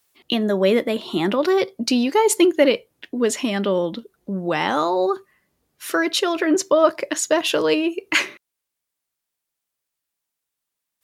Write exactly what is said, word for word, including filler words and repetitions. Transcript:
in the way that they handled it. Do you guys think that it was handled well for a children's book, especially?